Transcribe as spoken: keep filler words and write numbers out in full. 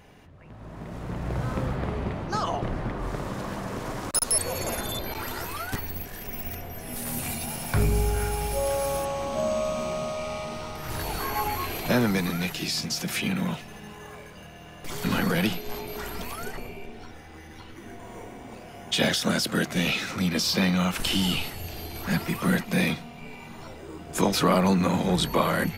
No! I haven't been to Nikki's since the funeral. Am I ready? Jack's last birthday, Lena sang off key. Happy birthday. Full throttle, no holds barred.